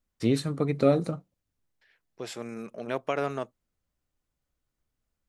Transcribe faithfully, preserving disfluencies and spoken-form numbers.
Sí, es un poquito alto. Pues un, un leopardo no